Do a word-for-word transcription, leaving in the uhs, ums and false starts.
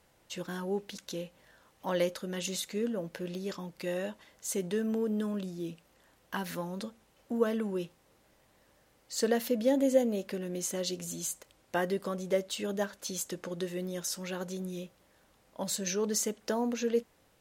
Sur un haut piquet, en lettres majuscules, on peut lire en chœur ces deux mots non liés, à vendre ou à louer. Cela fait bien des années que le message existe, pas de candidature d'artiste pour devenir son jardinier. En ce jour de septembre, je l'ai